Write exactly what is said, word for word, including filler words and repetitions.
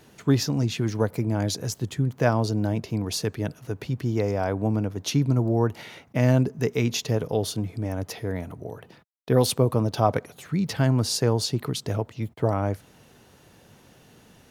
Recently, she was recognized as the two thousand nineteen recipient of the P P A I Woman of Achievement Award and the H. Ted Olson Humanitarian Award. Daryl spoke on the topic, Three Timeless Sales Secrets to Help You Thrive.